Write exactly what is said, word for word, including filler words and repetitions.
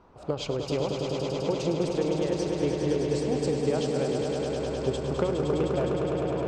нашего тела очень быстро меняется, где ресницы, где аж границы. То есть буквально моментально.